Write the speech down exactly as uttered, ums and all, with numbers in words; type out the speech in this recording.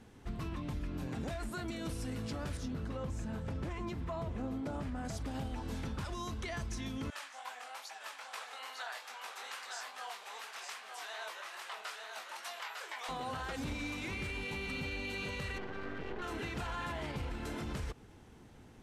As the music drives you closer and you fall under my spell, I will get you in my arms tonight. All I need